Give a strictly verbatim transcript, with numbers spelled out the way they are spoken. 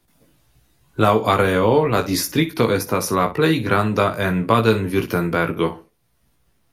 Laŭ areo la distrikto estas la plej granda en Baden-Virtembergo.